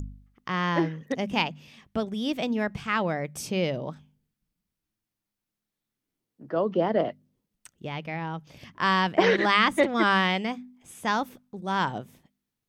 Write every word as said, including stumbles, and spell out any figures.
Um, okay. Believe in your power to. Go get it. Yeah, girl. Um, and last one, self-love.